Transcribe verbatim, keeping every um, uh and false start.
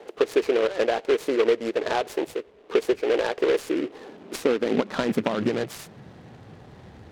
precision or, and accuracy, or maybe even absence of precision and accuracy, serving? What kinds of arguments